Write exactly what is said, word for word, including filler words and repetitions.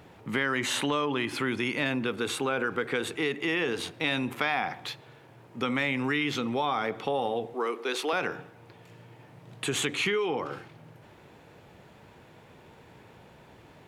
very slowly through the end of this letter because it is, in fact, the main reason why Paul wrote this letter. To secure